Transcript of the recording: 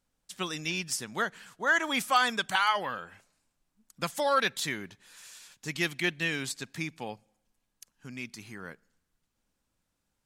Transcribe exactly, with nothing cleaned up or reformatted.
desperately needs him. Where, where do we find the power, the fortitude to give good news to people who need to hear it?